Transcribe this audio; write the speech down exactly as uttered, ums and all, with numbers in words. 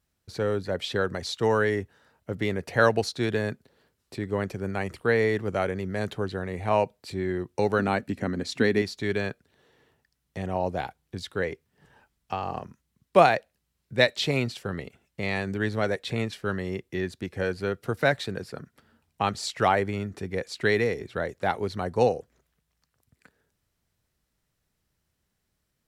episodes, I've shared my story of being a terrible student to going to the ninth grade without any mentors or any help to overnight becoming a straight A student, and all that is great. Um, but that changed for me. And the reason why that changed for me is because of perfectionism. I'm striving to get straight A's, right? That was my goal.